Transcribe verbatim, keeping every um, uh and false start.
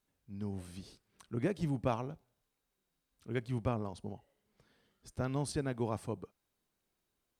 nos vies. Le gars qui vous parle, le gars qui vous parle là en ce moment, c'est un ancien agoraphobe.